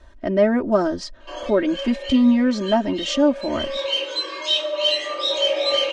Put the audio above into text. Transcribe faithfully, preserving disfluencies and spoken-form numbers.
and there it was, courting fifteen years and nothing to show for it.